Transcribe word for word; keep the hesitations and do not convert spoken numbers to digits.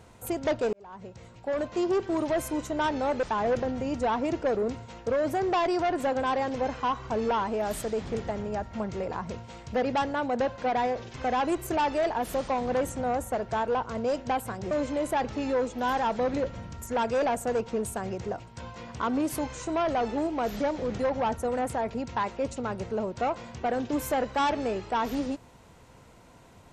सिद्ध केलेला आहे। कोणतीही पूर्व सूचना न टाळेबंदी जाहीर करून रोजंदारीवर जगणाऱ्यांवर हा हल्ला आहे असं देखील त्यांनी यात म्हटलेलं आहे। गरिबांना मदत करावीच लागेल असं काँग्रेसनं सरकारला अनेकदा सांगितलं। योजनेसारखी योजना राबवलीच लागेल असं देखील सांगितलं। आम्ही सूक्ष्म लघु मध्यम उद्योग वाचवण्यासाठी पॅकेज मागितलं होतं, परंतु सरकारने काहीही